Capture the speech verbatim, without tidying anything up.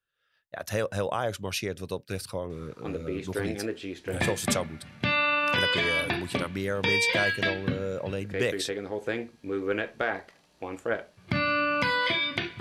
Ja, het heel, heel Ajax marcheert wat dat betreft gewoon uh, aan de B-string en de G-string. Zoals het zou moeten. En dan, kun je, dan moet je naar meer mensen kijken dan uh, alleen okay, de backs. So you're taking the whole thing, moving it back, one fret.